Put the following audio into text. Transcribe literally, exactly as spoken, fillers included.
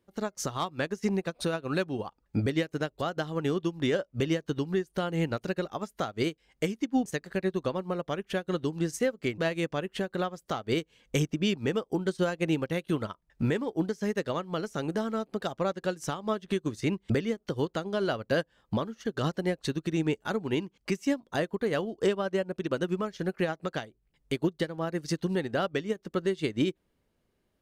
හතරක් සහ මැගසින් එකක් සොයාගනු ලැබුවා. බෙලියත්ත දක්වා දහවන දුම්රිය බෙලියත්ත දුම්රිය ස්ථානයේ නතර කළ අවස්ථාවේ එහි තිබූ සැකකටයුතු ගමන් මල්ල පරීක්ෂා කළ දුම්රිය සේවකයින් බෑගේ පරීක්ෂා කළ අවස්ථාවේ එහි තිබී මෙම උණ්ඩ සොයා ගැනීමට හැකි වුණා. මෙම උණ්ඩ සහිත ගමන් මල්ල සංවිධානාත්මක අපරාධකාරී සමාජිකයෙකු විසින් බෙලියත්ත හෝ තංගල්ලාවට මනුෂ්‍ය ඝාතනයක් සිදු කිරීමේ අරමුණින් කිසියම් අයෙකුට යවූ ඒවාද යන්න පිළිබඳ විමර්ශන ක්‍රියාත්මකයි. ඉකුත් ජනවාරි විසිතුන් වෙනිදා බෙලියත්ත ප්‍රදේශයේදී